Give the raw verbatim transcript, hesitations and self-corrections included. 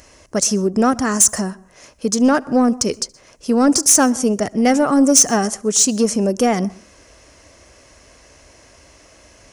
But he would not ask her. He did not want it. He wanted something that never on this earth would she give him again.